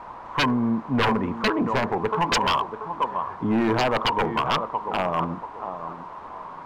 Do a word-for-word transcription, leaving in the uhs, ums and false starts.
from Normandy. For an example, the coq au vin. You have a coq au vin. Um,